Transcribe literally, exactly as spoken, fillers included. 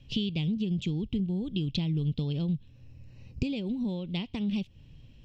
khi đảng Dân Chủ tuyên bố điều tra luận tội ông. Tỷ lệ ủng hộ đã tăng hai